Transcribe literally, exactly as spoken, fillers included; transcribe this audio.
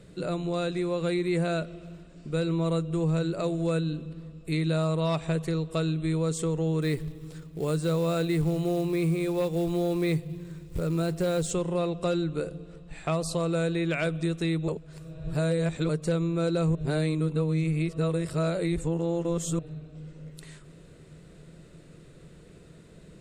الأموال وغيرها، بل مردها الأول إلى راحة القلب وسروره وزوال همومه وغمومه. فمتى سر القلب حصل للعبد طيب ها يحلو وتم له عين دويه درخاء فرور السوء.